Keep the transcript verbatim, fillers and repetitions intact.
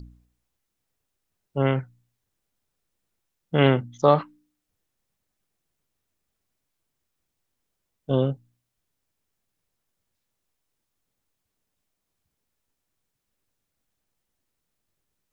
امم. امم، صح. امم.